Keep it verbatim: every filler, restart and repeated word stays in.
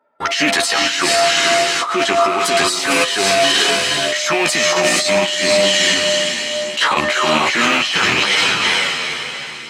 我试着讲述，喝着脖子的枪声，说尽苦心事，唱出真善美。